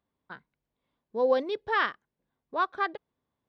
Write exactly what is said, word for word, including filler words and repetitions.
Wɔwɔ nipa a wakada